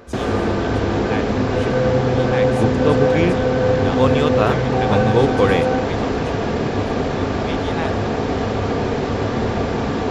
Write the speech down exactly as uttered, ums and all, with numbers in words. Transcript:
ভুক্তভোগীৰ গোপনীয়তা ভংগও কৰে।